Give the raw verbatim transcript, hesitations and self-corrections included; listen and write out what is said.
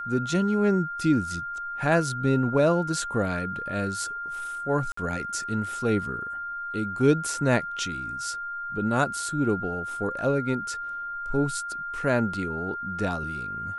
The genuine Tilsit has been well described as forthright in flavor, a good snack cheese, but not suitable for elegant postprandial dallying.